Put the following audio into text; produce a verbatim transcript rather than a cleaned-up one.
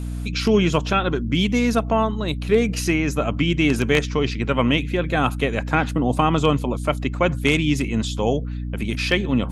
show you are chatting about B-days, apparently. Craig says that a B-day is the best choice you could ever make for your gaff. Get the attachment off Amazon for like fifty quid. Very easy to install. If you get shite on your